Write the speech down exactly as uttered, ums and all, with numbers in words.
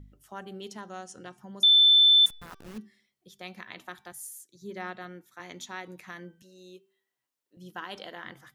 vor dem Metaverse und davor muss man haben. Ich denke einfach, dass jeder dann frei entscheiden kann, wie, wie weit er da einfach